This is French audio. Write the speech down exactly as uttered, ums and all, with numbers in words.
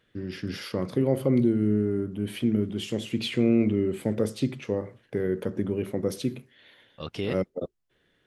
Je, je- je suis un très grand fan de, de films de science-fiction, de fantastique, tu vois, de catégorie fantastique. Ok.